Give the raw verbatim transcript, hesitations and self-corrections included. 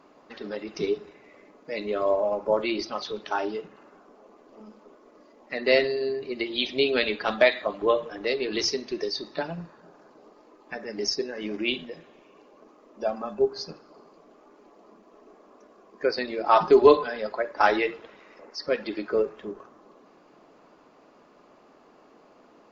to meditate when your body is not so tired. And then in the evening when you come back from work, and then you listen to the sutta, and then listen, you read the Dhamma books. Because when you after work, you're quite tired, it's quite difficult to